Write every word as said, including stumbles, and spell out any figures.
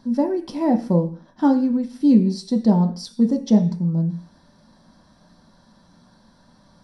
Very careful how you refuse to dance with a gentleman.